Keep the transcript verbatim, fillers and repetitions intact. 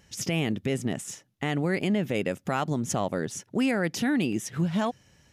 Stand Business. And we're innovative problem solvers. We are attorneys who help